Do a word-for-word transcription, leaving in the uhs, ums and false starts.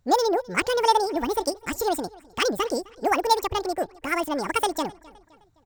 నేను నిన్ను మాట్లాడనివ్వలేదని నువ్వు అనేసరికి ఆశ్చర్యమేసింది. కానీ నిజానికి నువ్వు అనుకునేది చెప్పడానికి నీకు కావాల్సిన అవకాశాలు ఇచ్చాను.